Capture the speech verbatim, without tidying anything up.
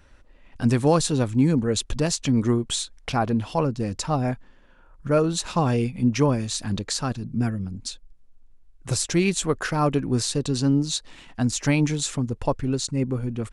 and the voices of numerous pedestrian groups clad in holiday attire rose high in joyous and excited merriment. The streets were crowded with citizens and strangers from the populous neighborhood of